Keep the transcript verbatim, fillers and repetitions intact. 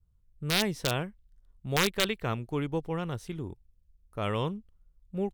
নাই ছাৰ, মই কালি কাম কৰিব পৰা নাছিলো কাৰণ মোৰ